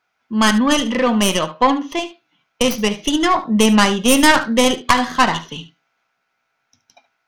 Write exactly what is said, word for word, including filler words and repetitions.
Manuel Romero Ponce es vecino de Mairena del Aljarafe.